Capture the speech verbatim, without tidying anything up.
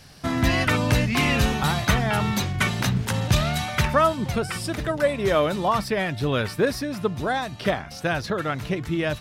I am from Pacifica Radio in Los Angeles. This is the BradCast, as heard on K P F